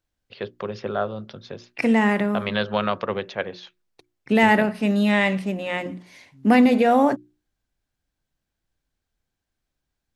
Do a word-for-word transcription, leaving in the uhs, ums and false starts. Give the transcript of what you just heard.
ejes por ese lado, entonces también Claro, es bueno aprovechar eso. claro, Ujú. genial, genial. Bueno, yo